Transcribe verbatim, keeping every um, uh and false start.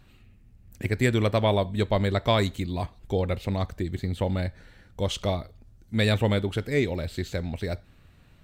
Eikä tietyllä tavalla jopa meillä kaikilla Coders on aktiivisin some, koska meidän sometukset ei ole siis semmosia,